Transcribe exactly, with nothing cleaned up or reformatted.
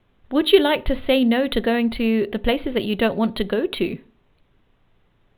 Would you like to say no to going to the places that you don't want to go to?